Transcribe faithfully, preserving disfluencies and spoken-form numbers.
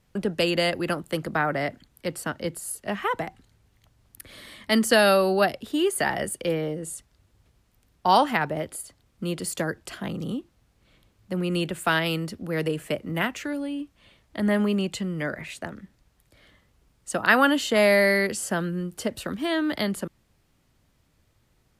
debate it. We don't think about it. It's a, it's a habit. And so what he says is all habits need to start tiny. Then we need to find where they fit naturally. And then we need to nourish them. So I want to share some tips from him and some